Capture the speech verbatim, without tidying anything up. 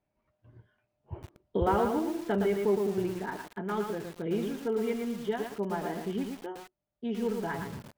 L'àlbum també fou publicat en altres països de l'Orient Mitjà com ara Egipte i Jordània.